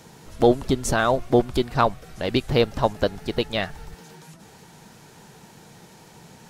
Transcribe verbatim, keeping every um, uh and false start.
bốn chín sáu bốn chín không để biết thêm thông tin chi tiết nha.